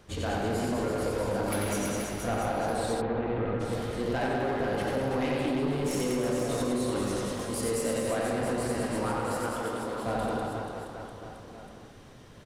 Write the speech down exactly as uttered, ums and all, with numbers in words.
Tiradíssimo para você colocar mais trabalho sobre o plano. Detalhe importante, como é que eu recebo essas soluções? Você recebe quarenta por cento no ar, assinatura, tá?